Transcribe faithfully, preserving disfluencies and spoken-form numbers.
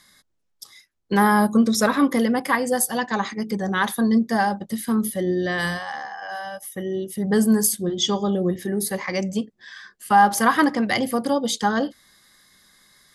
انا كنت بصراحة مكلماك عايزة اسألك على حاجة كده. انا عارفة ان انت بتفهم في ال في ال في البيزنس والشغل والفلوس والحاجات دي. فبصراحة انا كان بقالي فترة بشتغل